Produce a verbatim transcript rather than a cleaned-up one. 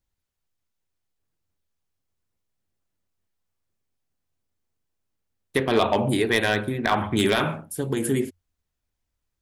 Chắc phải lộn gì ở Venner chứ đông nhiều lắm. Shopee Shopee